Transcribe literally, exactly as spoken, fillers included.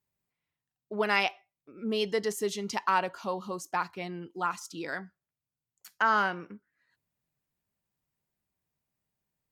when I made the decision to add a co-host back in last year. Um,